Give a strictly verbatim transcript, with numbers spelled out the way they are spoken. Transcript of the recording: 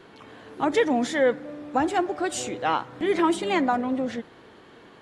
然后这种是完全不可取的。日常训练当中就是。